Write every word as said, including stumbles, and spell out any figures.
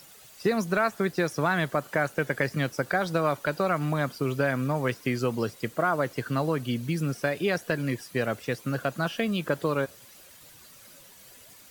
Всем здравствуйте, с вами подкаст «Это коснется каждого», в котором мы обсуждаем новости из области права, технологий, бизнеса и остальных сфер общественных отношений, которые